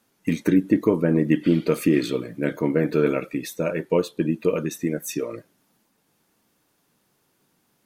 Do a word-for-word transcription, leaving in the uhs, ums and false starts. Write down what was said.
Il trittico venne dipinto a Fiesole, nel convento dell'artista, e poi spedito a destinazione.